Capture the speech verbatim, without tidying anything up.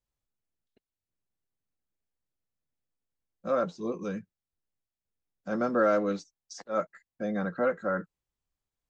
Oh, absolutely. I remember I was stuck paying on a credit card